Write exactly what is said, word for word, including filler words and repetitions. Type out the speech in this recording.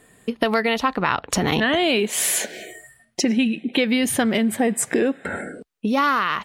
that we're going to talk about tonight. Nice. Did he give you some inside scoop? Yeah.